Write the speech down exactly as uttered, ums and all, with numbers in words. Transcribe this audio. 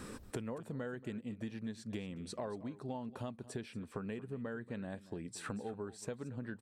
The North American Indigenous Games are a week-long competition for Native American athletes from over seven hundred